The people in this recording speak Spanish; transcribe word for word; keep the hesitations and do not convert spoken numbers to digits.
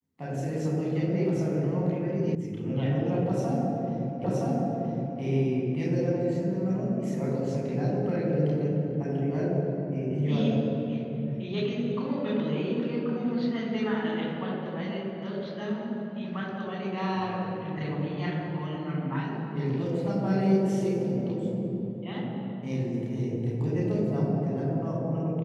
para hacer esos dos yerdes y pasar de nuevo a primera y diez. Si tú lo Ya. intentas traspasar, pasar, eh, pierde la posición del balón y se va con saque largo para que le toque al, al rival eh, ellos Y, atacar. y ya que, ¿cómo me podrías explicar cómo funciona el tema el cuánto vale el touchdown y cuánto vale cada, entre comillas, gol normal? El touchdown vale seis puntos. ¿Ya? El, eh, después de touchdown te dan una, una